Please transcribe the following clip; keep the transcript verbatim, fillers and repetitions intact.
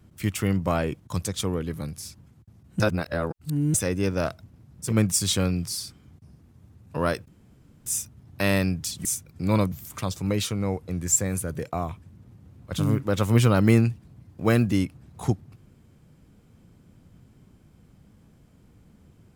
filtering by contextual relevance. That's an error. Mm. This idea that so many decisions, right, and none of transformational in the sense that they are. By, transform- mm. by transformation, I mean when they cook